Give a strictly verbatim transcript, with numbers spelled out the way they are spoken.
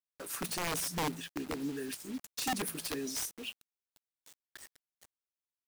fırça yazısı nedir? Bir de bunu verirseniz. Çince fırça yazısıdır.